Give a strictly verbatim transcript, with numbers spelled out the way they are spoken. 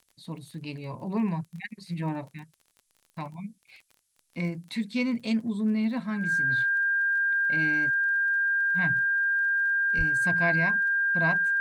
sorusu geliyor. Olur mu? Bilir misin coğrafya? Tamam. Ee, Türkiye'nin en uzun nehri hangisidir? Ee, heh, e, Sakarya, Fırat,